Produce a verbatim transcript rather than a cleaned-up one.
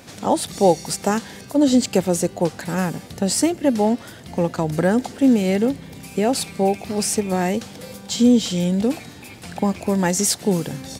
aos poucos, tá? Quando a gente quer fazer cor clara, então sempre é bom colocar o branco primeiro e aos poucos você vai tingindo com a cor mais escura.